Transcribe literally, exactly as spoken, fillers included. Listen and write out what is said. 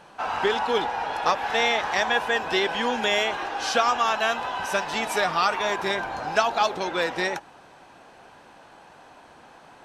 बिल्कुल, अपने M F N debut में श्याम आनंद संजीत से हार गए थे, नॉकआउट हो गए थे।